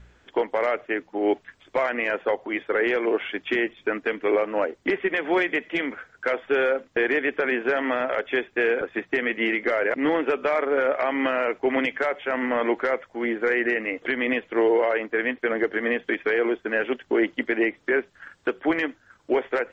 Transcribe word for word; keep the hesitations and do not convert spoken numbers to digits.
comparație cu Spania sau cu Israelul și ceea ce se întâmplă la noi. Este nevoie de timp ca să revitalizăm aceste sisteme de irigare. Nu în zadar am comunicat și am lucrat cu izraelienii. Prim-ministru a intervenit pe lângă prim-ministrul Israelului să ne ajute cu o echipă de experți să punem o strategie